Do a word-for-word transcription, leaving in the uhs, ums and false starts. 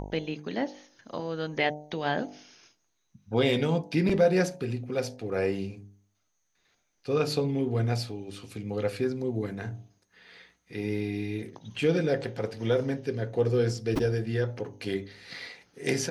películas o donde ha actuado? Bueno, tiene varias películas por ahí. Todas son muy buenas, su, su filmografía es muy buena. Eh, yo de la que particularmente me acuerdo es Bella de Día porque esa